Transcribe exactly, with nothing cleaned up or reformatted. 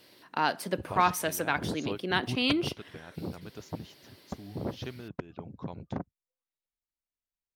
uh, to the process of actually making that change. Werden, damit es nicht zu Schimmelbildung kommt.